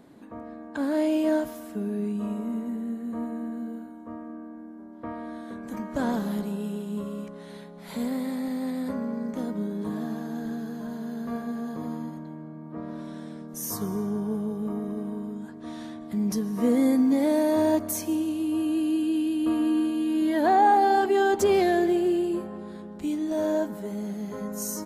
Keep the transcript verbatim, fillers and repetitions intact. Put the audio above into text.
I offer you the body and the blood, soul and divinity of your dearly beloved Son.